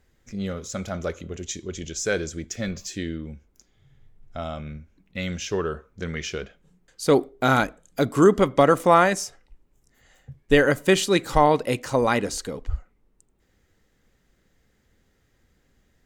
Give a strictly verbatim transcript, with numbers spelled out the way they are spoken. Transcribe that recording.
you know, sometimes like what you, what you just said is we tend to um, aim shorter than we should. So uh, a group of butterflies, they're officially called a kaleidoscope.